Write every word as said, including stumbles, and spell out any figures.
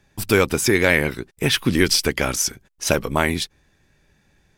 O Toyota C H R é escolher destacar-se. Saiba mais